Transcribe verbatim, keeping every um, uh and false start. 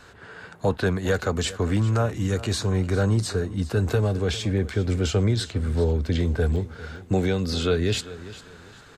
O tym, jaka być powinna i jakie są jej granice. I ten temat właściwie Piotr Wyszomirski wywołał tydzień temu, mówiąc, że jeśli